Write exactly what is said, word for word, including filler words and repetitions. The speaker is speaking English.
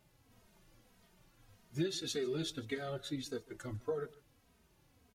This is a list of galaxies that become proto-